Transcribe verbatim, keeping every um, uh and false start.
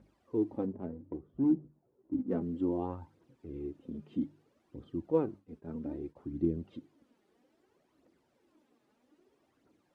好款待牧师伫炎热的天气，牧师馆会当来开冷气。